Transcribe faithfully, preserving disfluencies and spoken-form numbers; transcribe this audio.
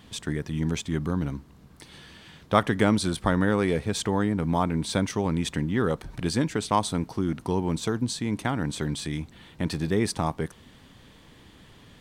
History at the University of Birmingham. Doctor Gumbs is primarily a historian of modern Central and Eastern Europe, but his interests also include global insurgency and counterinsurgency, and to today's topic,